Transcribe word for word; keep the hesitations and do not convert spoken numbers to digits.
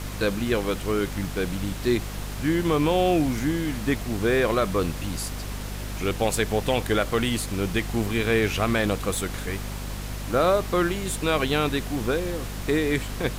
établir votre culpabilité du moment où j'eus découvert la bonne piste. Je pensais pourtant que la police ne découvrirait jamais notre secret. La police n'a rien découvert et